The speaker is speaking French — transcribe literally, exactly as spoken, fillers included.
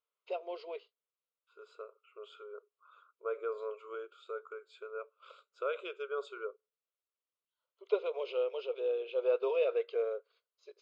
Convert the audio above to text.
Thermo-jouet. C'est ça, je me souviens. Magasin de jouets, tout ça, collectionneur. C'est vrai qu'il était bien celui-là. Tout à fait, moi je, moi j'avais j'avais adoré avec euh, c'est-